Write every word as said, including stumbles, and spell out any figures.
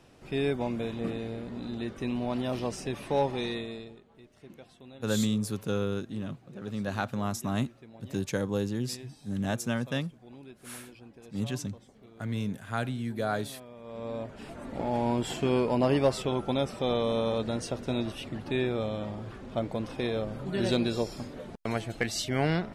So that means with the, you know, with everything that happened last night with the Trailblazers and the Nets and everything, it's interesting. I mean, how do you guys? On, se, on arrive à se reconnaître euh, dans certaines difficultés euh, rencontrées euh, les uns des autres. Moi, je m'appelle Simon.